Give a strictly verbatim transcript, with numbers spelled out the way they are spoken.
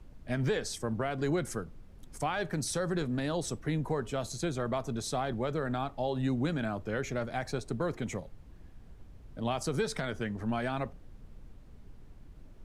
And this from Bradley Whitford. Five conservative male Supreme Court justices are about to decide whether or not all you women out there should have access to birth control. And lots of this kind of thing from Ayanna